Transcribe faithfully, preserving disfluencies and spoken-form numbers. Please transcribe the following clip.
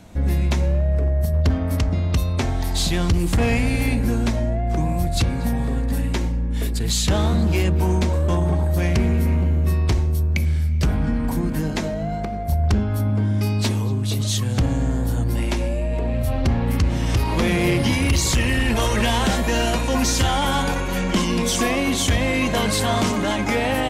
像飞蛾扑进火堆，再伤也不后悔。痛苦的就是这美，回忆是偶然的风沙，一吹吹到长达月。